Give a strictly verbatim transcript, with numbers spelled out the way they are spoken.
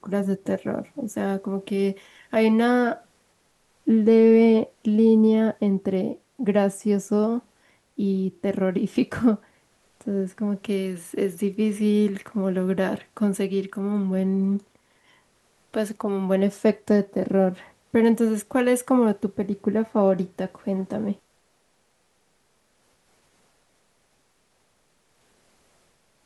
películas de terror. O sea, como que hay una leve línea entre gracioso y terrorífico. Entonces, como que es, es difícil como lograr conseguir como un buen, pues como un buen efecto de terror. Pero entonces, ¿cuál es como tu película favorita? Cuéntame.